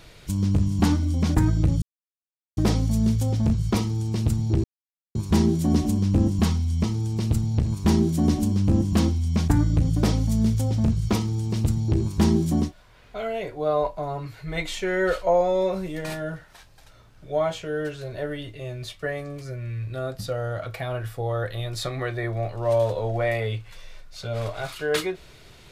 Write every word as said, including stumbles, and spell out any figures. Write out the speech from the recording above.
Alright, well, um, make sure all your washers and every and springs and nuts are accounted for and somewhere they won't roll away. So after a good